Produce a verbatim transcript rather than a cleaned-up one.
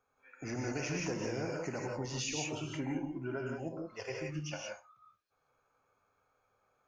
Je me réjouis d'ailleurs que la proposition soit soutenue au-delà du groupe Les Républicains.